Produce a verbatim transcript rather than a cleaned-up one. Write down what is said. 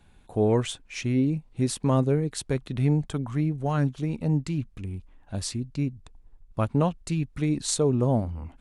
Of course, she, his mother, expected him to grieve wildly and deeply, as he did, but not deeply so long.